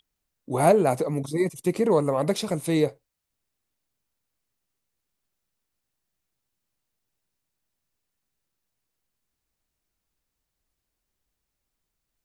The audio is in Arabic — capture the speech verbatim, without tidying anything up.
وهل هتبقى مجزيه تفتكر ولا ما عندكش خلفيه؟